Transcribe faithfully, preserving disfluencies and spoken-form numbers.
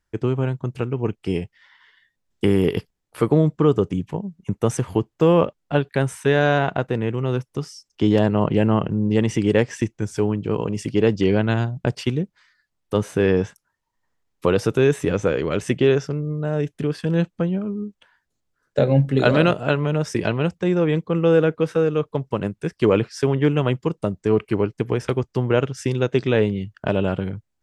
que tuve para encontrarlo porque eh, fue como un prototipo. Entonces justo alcancé a, a tener uno de estos que ya no, ya no, ya ni siquiera existen según yo, o ni siquiera llegan a, a Chile. Entonces, por eso te decía, o sea, igual si quieres una distribución en español, Está al menos, complicado. al menos sí, al menos te ha ido bien con lo de la cosa de los componentes, que igual es, según yo es lo más importante, porque igual te puedes acostumbrar sin la tecla ñ a la larga.